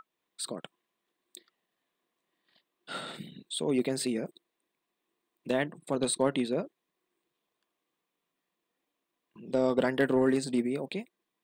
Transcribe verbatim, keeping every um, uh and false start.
Scott. So you can see here that for the Scott user, the granted role is D B. Okay,